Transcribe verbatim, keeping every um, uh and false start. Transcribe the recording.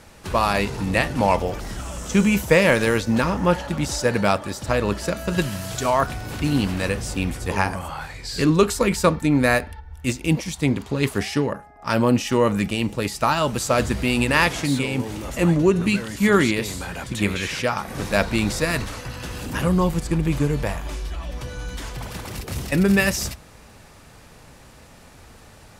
by Netmarble. To be fair, there is not much to be said about this title except for the dark theme that it seems to have. It looks like something that is interesting to play for sure. I'm unsure of the gameplay style besides it being an action game and would be curious to give it a shot. With that being said, I don't know if it's going to be good or bad. M M S